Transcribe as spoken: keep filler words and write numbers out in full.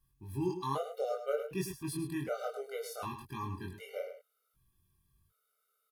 وہ عام طور پر کس قسم کے گاہکوں کے ساتھ کام کرتی ہے؟